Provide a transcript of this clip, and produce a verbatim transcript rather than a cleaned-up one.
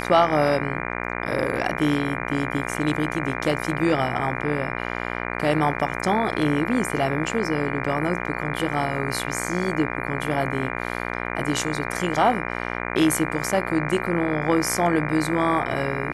histoire euh, euh, des, des, des célébrités, des cas de figure un peu euh, quand même importants. Et oui, c'est la même chose. Le burn-out peut conduire à, au suicide, peut conduire à des, à des choses très graves. Et c'est pour ça que dès que l'on ressent le besoin euh,